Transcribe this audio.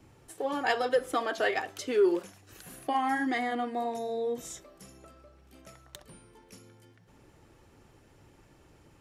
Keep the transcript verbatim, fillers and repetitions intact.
This one, I love it so much I got two farm animals.